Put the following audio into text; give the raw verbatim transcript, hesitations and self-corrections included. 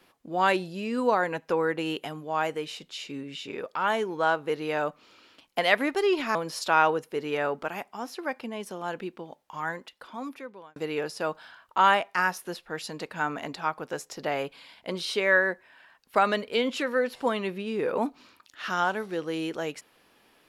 why you are an authority and why they should choose you. I love video, and everybody has their own style with video, but I also recognize a lot of people aren't comfortable on video. So I asked this person to come and talk with us today and share from an introvert's point of view how to really like